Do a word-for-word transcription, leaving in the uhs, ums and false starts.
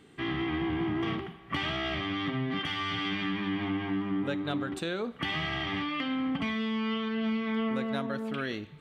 Lick number two. Lick number three.